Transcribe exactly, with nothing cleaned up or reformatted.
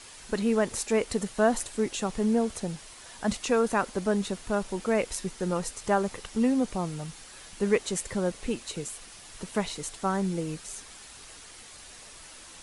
but he went straight to the first fruit shop in Milton, and chose out the bunch of purple grapes with the most delicate bloom upon them, the richest coloured peaches, the freshest vine leaves.